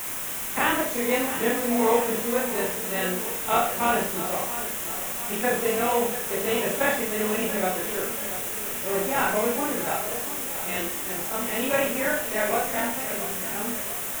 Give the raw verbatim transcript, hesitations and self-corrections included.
Catholics are generally more open to it than, than uh, Protestants are. Because they know, if they, especially if they know anything about the church. They're like, yeah, I've always wondered about this. And, and some, anybody here that was Catholic?